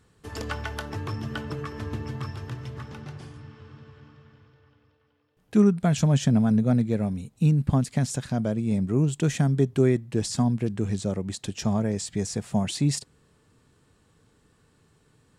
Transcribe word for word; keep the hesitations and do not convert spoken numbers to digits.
درود بر شما شنوندگان گرامی. این پادکست خبری امروز دوشنبه دو دسامبر دو هزار و بیست و چهار اسپیس فارسی است